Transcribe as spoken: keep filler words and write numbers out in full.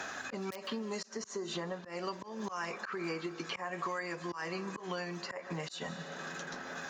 In making this decision, Available Light created the category of lighting balloon technician.